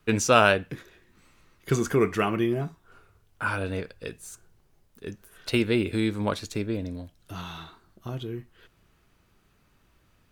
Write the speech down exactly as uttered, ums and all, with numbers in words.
inside. Because it's called a dramedy now? I don't know. It's, it's T V. Who even watches T V anymore? Ah, uh, I do.